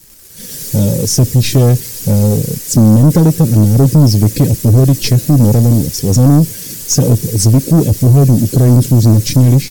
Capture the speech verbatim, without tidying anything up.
se píše mentalita a národní zvyky a pohledy Čechů, Moravanů a Slezanů se od zvyků a pohledů Ukrajinců značně liší.